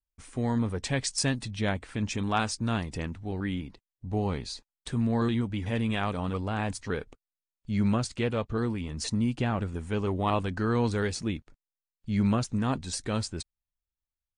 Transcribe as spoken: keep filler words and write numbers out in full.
form of a text sent to Jack Fincham last night and will read, "Boys, tomorrow you'll be heading out on a lad's trip. You must get up early and sneak out of the villa while the girls are asleep. You must not discuss this